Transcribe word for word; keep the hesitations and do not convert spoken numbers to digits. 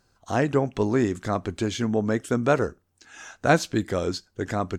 I don't believe competition will make them better. That's because the competition